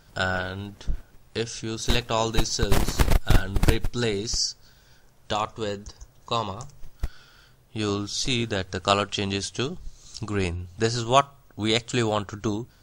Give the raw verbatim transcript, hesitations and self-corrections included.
and if you select all these cells and replace dot with comma, you'll see that the color changes to green. This is what we actually want to do